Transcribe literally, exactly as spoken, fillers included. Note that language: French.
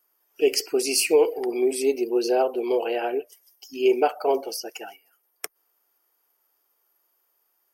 Exposition au Musée des Beaux-Arts de Montréal qui est marquante dans sa carrière.